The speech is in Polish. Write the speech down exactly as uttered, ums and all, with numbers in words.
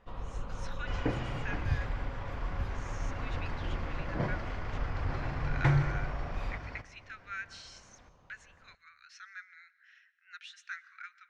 schodzi ze sceny z ludźmi, którzy byli naprawdę jakby eksitować beznikowo samemu na przystanku autobusu.